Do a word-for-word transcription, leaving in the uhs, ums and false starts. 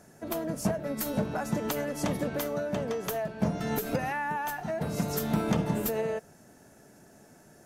Seven to the plastic and it seems to be willing. Is that the best?